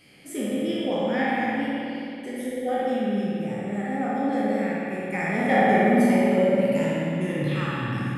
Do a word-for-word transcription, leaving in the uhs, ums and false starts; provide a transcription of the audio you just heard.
สิ่งที่พี่ห่วงมากนะคะที่จะซื้อรถ อี วี เนี่ยเวลาถ้าเราต้องเดินทางไกลๆเนื่องจากตัวเองต้องใช้รถในการเดินทางไง